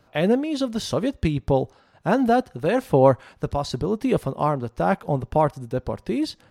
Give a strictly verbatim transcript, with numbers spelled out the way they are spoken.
enemies of the Soviet people, and that, therefore, the possibility of an armed attack on the part of the deportees